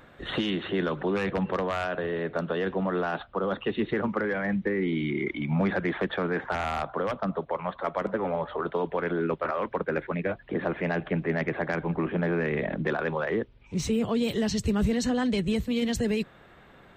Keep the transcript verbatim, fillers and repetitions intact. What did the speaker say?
Sí, sí, lo pude comprobar eh, tanto ayer como en las pruebas que se hicieron previamente y, y muy satisfechos de esta prueba, tanto por nuestra parte como sobre todo por el operador, por Telefónica, que es al final quien tenía que sacar conclusiones de, de la demo de ayer. Sí, oye, las estimaciones hablan de diez millones de vehículos